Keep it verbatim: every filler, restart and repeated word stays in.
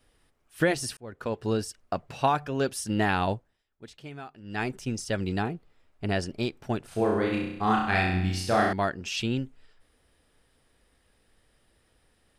Francis Ford Coppola's Apocalypse Now, which came out in nineteen seventy-nine and has an eight point four rating on IMDb, starring Martin Sheen.